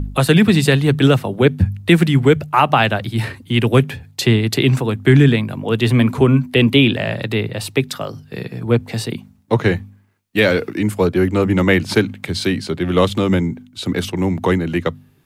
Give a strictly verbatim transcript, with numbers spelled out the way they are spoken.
Og så lige præcis alle de her billeder fra web, det er fordi web arbejder i, i et rødt til, til infrarødt bølgelængdeområde. Det er simpelthen kun den del af det af spektret, øh, web kan se. Okay. Ja, infrarødt, det er jo ikke noget, vi normalt selv kan se, så det er vel også noget, man som astronom går ind og lægger